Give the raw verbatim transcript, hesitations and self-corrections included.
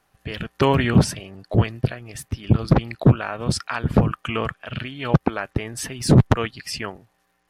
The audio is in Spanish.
El repertorio se encuentra en estilos vinculados al folclore rioplatense y su proyección.